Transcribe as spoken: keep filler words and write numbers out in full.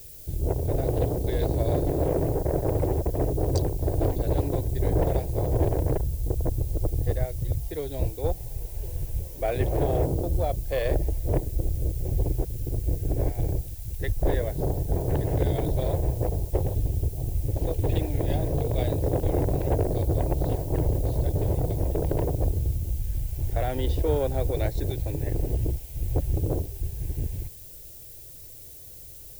바닷급구에서 자전거 길을 따라서 대략 일 킬로미터 정도 말리포 포구 앞에 데크에 왔습니다. 데크에 와서 서핑을 위한 요가 연습을 오늘부터 시작해볼까 합니다. 바람이 시원하고 날씨도 좋네요.